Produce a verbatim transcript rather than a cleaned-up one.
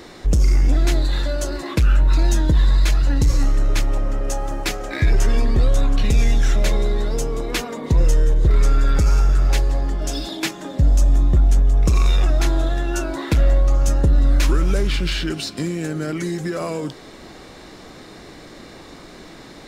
Relationships in, I leave y'all